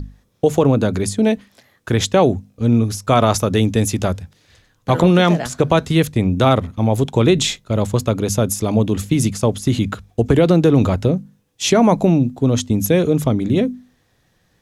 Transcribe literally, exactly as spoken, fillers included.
o formă de agresiune, creșteau în scara asta de intensitate. Acum noi am scăpat ieftin, dar am avut colegi care au fost agresați la modul fizic sau psihic o perioadă îndelungată și am acum cunoștințe în familie